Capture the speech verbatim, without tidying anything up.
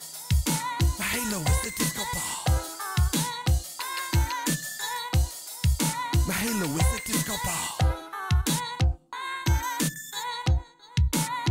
My halo is the disco ball. My halo is the disco ball.